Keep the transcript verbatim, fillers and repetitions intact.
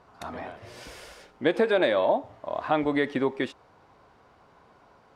아멘. 몇 해 전에요, 어, 한국의 기독교